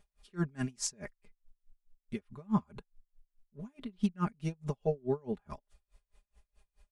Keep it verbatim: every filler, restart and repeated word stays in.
cured many sick. If God, why did he not give the whole world health?